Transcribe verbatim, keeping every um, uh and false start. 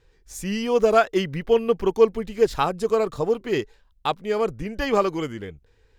CEO দ্বারা এই বিপন্ন প্রকল্পটিকে সাহায্য করার খবর পেয়ে আপনি আমার দিনটাই ভালো করে দিলেন।